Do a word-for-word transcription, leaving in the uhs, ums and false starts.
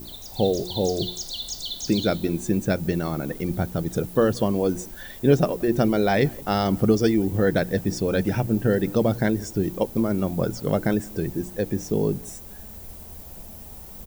how how things have been since I've been on and the impact of it. So the first one was, you know, it's an update on my life. Um, for those of you who heard that episode, if you haven't heard it, go back and listen to it. Up the man numbers, go back and listen to it. It's episodes